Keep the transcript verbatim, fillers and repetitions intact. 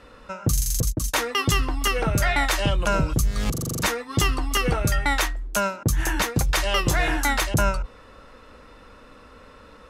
Animal.